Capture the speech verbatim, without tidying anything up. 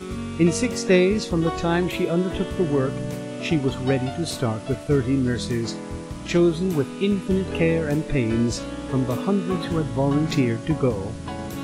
In six days from the time she undertook the work, she was ready to start with thirty nurses, chosen with infinite care and pains from the hundreds who had volunteered to go.